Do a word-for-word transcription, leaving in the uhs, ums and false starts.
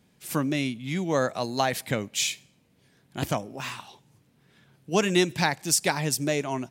for me, you were a life coach. And I thought, wow, what an impact this guy has made on